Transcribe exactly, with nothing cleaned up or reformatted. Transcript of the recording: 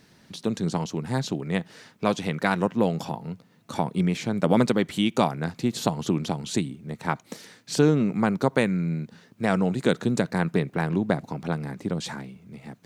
จนถึงสองพันห้าสิบเนี่ยเราจะเห็นการลดลงของของ emission แต่ว่ามันจะไปพีคก่อนนะที่สองพันยี่สิบสี่นะครับซึ่งมันก็เป็นแนวโน้มที่เกิดขึ้นจากการเปลี่ยนแปลงรูปแบบของพลังงานที่เราใช้นะครับ